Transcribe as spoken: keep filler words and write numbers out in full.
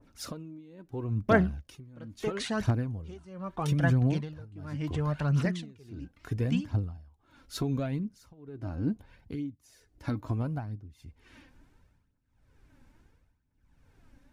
선미의 보름달, 김현철, 달의 몰라, 김정우, 그댄 달라요. 송가인, 서울의 달, 에이트, 달콤한 나의 도시.